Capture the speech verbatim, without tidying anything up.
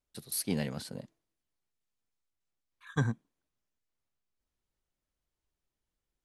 ちょっと好きになりましたね。